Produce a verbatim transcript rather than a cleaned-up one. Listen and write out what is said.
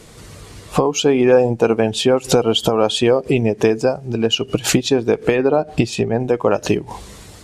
Fou seguida d'intervencions de restauració i neteja de les superfícies de pedra i ciment decoratiu.